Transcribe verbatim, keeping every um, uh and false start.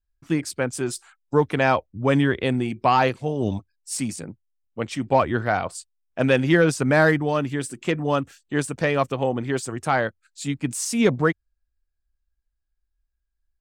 monthly expenses broken out when you're in the buy home season, once you bought your house. And then here's the married one, here's the kid one, here's the paying off the home, and here's the retire. So you can see a break